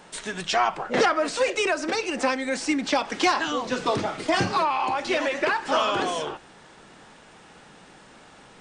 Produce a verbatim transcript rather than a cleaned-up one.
To the chopper. Yeah, but if Sweet D doesn't make it in time, you're gonna see me chop the cat. No, just don't chop the cat. Oh, I can't make that promise. Oh.